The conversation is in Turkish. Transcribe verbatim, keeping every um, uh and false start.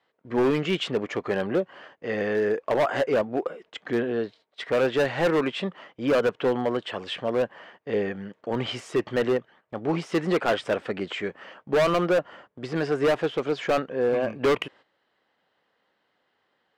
bir oyuncu için de bu çok önemli. Ee, ama he, yani bu çıkaracağı her rol için iyi adapte olmalı, çalışmalı, e, onu hissetmeli. Bu hissedince karşı tarafa geçiyor. Bu anlamda bizim mesela ziyafet sofrası şu an e, dört